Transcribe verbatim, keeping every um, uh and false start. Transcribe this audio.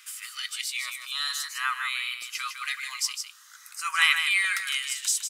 It lets you see your F P S and outrage, choke, whatever you want to see. So what I have here is just